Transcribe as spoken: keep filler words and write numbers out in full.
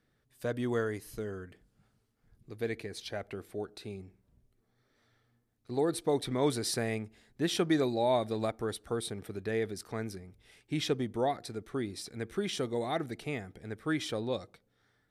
February third, Leviticus chapter fourteen. The Lord spoke to Moses, saying, "This shall be the law of the leprous person for the day of his cleansing. He shall be brought to the priest, and the priest shall go out of the camp, and the priest shall look.